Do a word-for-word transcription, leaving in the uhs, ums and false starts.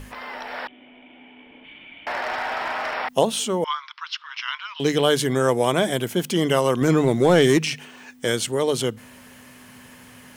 Also on the Pritzker agenda, legalizing marijuana and a fifteen dollars minimum wage, as well as a